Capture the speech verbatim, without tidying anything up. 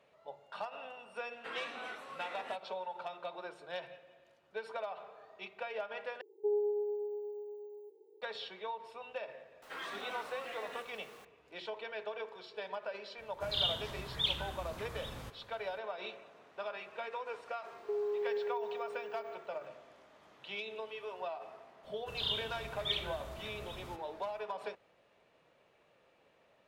もう完全に永田町の感覚ですね。ですから一回やめてね、一回修行を積んで、次の選挙の時に一生懸命努力して、また維新の会から出て、維新の党から出て、しっかりやればいい。だから一回どうですか、一回時間を置きませんかって言ったらね、議員の身分は法に触れない限りは議員の身分は奪われません。